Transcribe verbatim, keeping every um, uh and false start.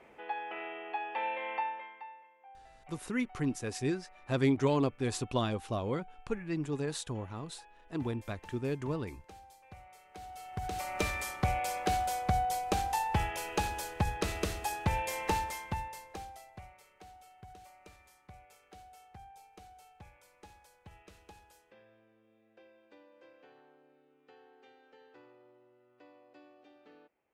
The three princesses, having drawn up their supply of flour, put it into their storehouse and went back to their dwelling.